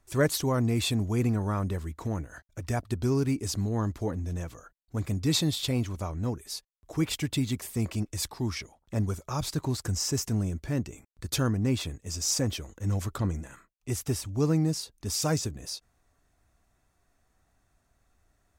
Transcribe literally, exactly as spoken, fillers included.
threats to our nation waiting around every corner, adaptability is more important than ever. When conditions change without notice, quick strategic thinking is crucial. And with obstacles consistently impending, determination is essential in overcoming them. It's this willingness, decisiveness,